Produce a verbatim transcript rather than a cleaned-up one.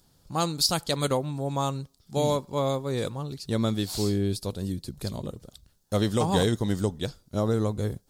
Man snackar med dem och man vad, mm. vad, vad gör man liksom? Ja, men vi får ju starta en YouTube-kanal där uppe. Ja, vi vloggar Aha. ju, vi kommer ju vlogga. Ja, vi vloggar ju.